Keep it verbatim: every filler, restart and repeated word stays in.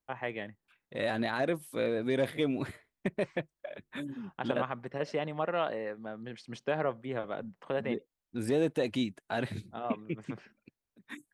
حاجه يعني. يعني عارف آه، بيرخموا. عشان لا، ما حبيتهاش يعني مره، آه، ما- مش مش تهرب بيها بقى تاخدها ز- تاني. زيادة تأكيد عارف. اه.